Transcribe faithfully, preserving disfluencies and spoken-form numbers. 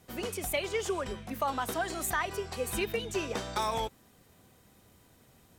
vinte e seis de julho. Informações no site Recife em Dia.